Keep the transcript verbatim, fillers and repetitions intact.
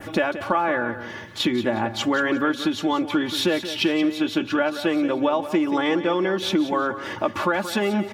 at prior to that, where in verses one through six, James is addressing the wealthy landowners who were oppressing